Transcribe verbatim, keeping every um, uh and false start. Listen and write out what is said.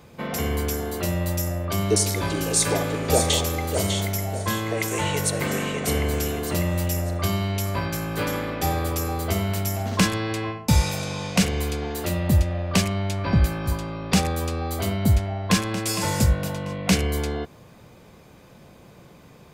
This is a D S Squad production. Bang the hits, bang the hits, bang the hits.